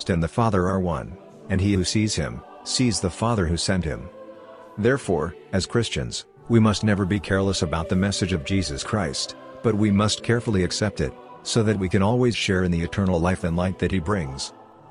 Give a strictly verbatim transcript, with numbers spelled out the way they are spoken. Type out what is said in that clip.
and the Father are one, and he who sees him, sees the Father who sent him. Therefore, as Christians, we must never be careless about the message of Jesus Christ, but we must carefully accept it, so that we can always share in the eternal life and light that he brings.